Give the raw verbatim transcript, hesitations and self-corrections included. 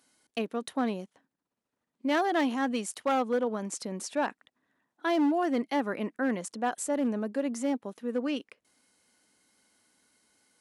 April twentieth. Now that I have these twelve little ones to instruct, I am more than ever in earnest about setting them a good example through the week.